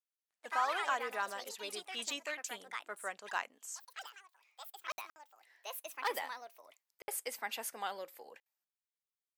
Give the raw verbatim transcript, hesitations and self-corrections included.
The following audio drama is rated P G thirteen for parental guidance. This is Francesca Marlowe Ford. This is Francesca Marlowe Ford.